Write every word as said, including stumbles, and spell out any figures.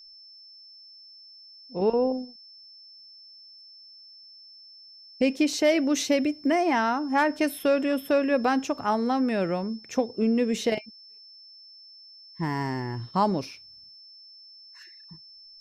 Oo. Peki şey bu şebit ne ya? Herkes söylüyor söylüyor. Ben çok anlamıyorum. Çok ünlü bir şey. He, hamur.